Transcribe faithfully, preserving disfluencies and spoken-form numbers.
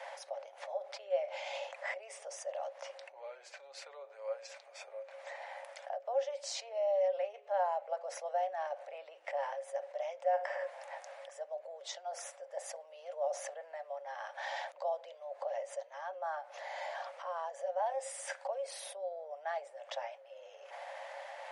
Gospodin Fotije, Hristos se rodi. Vaistinu se rodi, vaistinu se rodi. Božić je lepa, blagoslovena prilika za predah, za mogućnost da se u miru osvrnemo na godinu koja je za nama. A za vas, koji su najznačajniji